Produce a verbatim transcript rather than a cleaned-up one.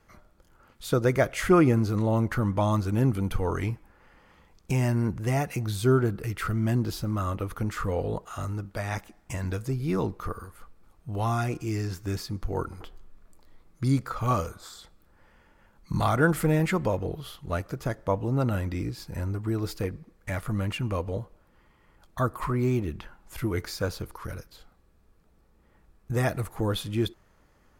So they got trillions in long-term bonds and inventory, and that exerted a tremendous amount of control on the back end of the yield curve. Why is this important? Because modern financial bubbles, like the tech bubble in the nineties and the real estate aforementioned bubble, are created through excessive credit. That, of course, is just